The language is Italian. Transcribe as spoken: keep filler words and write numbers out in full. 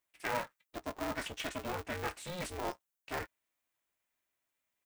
cioè tutto quello che succede durante il nazismo, che